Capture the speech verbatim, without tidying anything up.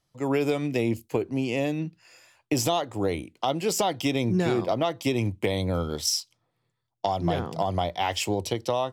algorithm they've put me in is not great. I'm just not getting no. good. I'm not getting bangers on my no. on my actual TikTok.